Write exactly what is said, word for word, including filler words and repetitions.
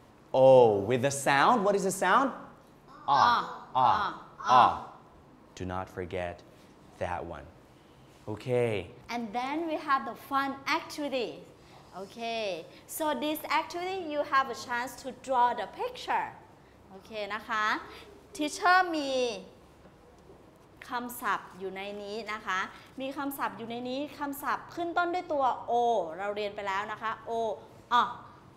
O with the sound. What is the sound? Ah, ah, ah. Do not forget that one. Okay. And then we have the fun activity. Okay. So this activity you have a chance to draw the picture. Okay นะคะ Teacher มีคำศัพท์อยู่ในนี้นะคะมีคำศัพท์อยู่ในนี้คำศัพท์ขึ้นต้นด้วยตัว O เราเรียนไปแล้วนะคะ O อ่ะ